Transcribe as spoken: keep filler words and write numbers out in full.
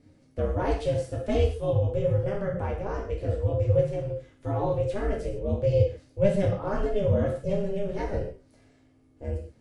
The righteous, the faithful, will be remembered by God because we'll be with him for all of eternity. We'll be with him on the new earth, in the new heaven. And